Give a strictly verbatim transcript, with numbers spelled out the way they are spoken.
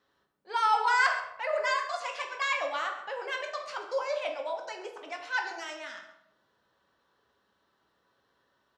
รอวะเป็นหัวหน้าต้องใช้ใครก็ได้เหรอวะเป็นหัวหน้าไม่ต้องทำตัวให้เห็นหรอวะว่าตัวเองมีศักยภาพยังไงอะ